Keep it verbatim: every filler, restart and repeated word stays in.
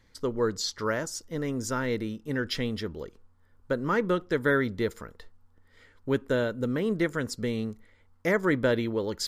the word stress and anxiety interchangeably, but in my book they're very different, with the, the main difference being everybody will experience